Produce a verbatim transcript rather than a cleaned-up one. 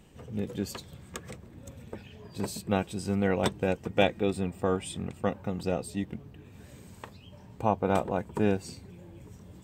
and it just just notches in there like that. The back goes in first and the front comes out, so you can pop it out like this.